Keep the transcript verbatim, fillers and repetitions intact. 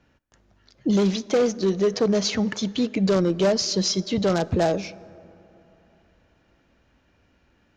Les vitesses de détonation typiques dans les gaz se situent dans la plage.